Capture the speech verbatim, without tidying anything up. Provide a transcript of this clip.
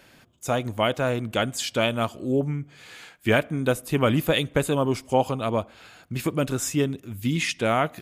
zeigen weiterhin ganz steil nach oben. Wir hatten das Thema Lieferengpässe immer besprochen, aber mich würde mal interessieren, wie stark